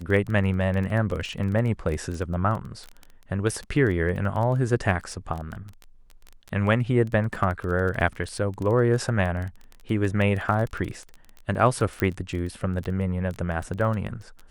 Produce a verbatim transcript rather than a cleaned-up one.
a great many men in ambush in many places of the mountains, and was superior in all his attacks upon them. And when he had been conqueror after so glorious a manner, he was made high priest, and also freed the Jews from the dominion of the Macedonians,